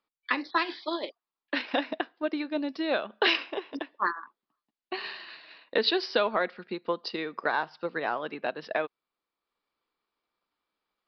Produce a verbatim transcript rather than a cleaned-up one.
I'm five foot. What are you going to do? Yeah. It's just so hard for people to grasp a reality that is out